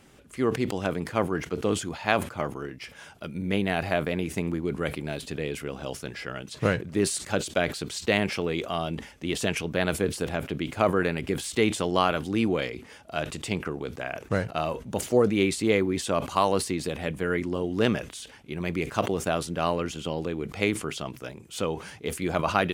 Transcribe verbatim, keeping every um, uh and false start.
fewer people having coverage, but those who have coverage uh, may not have anything we would recognize today as real health insurance. Right. This cuts back substantially on the essential benefits that have to be covered, and it gives states a lot of leeway uh, to tinker with that. Right. Uh, before the A C A, we saw policies that had very low limits. You know, maybe a couple of thousand dollars is all they would pay for something. So if you have a high